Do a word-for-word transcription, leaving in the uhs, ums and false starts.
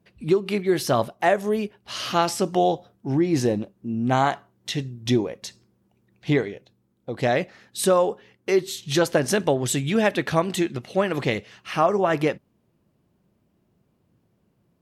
you'll give yourself every possible reason not to do it. Period. Okay? So it's just that simple. So you have to come to the point of, okay, how do I get